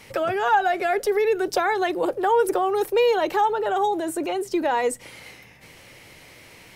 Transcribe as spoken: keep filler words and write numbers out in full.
going on? Like, aren't you reading the chart? Like, what? No one's going with me. Like, how am I going to hold this against you guys?